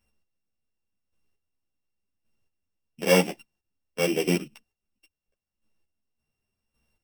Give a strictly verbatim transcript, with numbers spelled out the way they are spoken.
برافو. يلا دور.